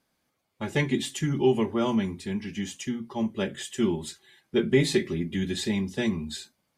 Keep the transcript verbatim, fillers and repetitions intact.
I think it's too overwhelming to introduce two complex tools that basically do the same things.